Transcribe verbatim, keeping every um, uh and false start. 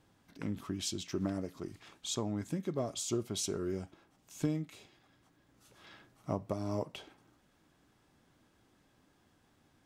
increases dramatically. So when we think about surface area, think about